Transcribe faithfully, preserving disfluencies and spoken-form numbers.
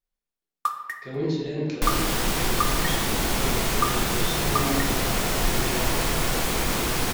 Coincidentally,